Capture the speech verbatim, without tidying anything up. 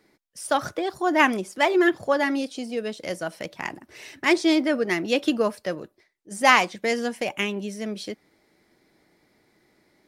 ساخته خودم نیست، ولی من خودم یه چیزی رو بهش اضافه کردم. من شنیده بودم یکی گفته بود زجر به اضافه انگیزه میشه